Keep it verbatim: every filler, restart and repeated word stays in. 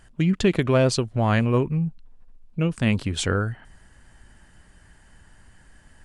Will you take a glass of wine, Lowton? No, thank you, sir.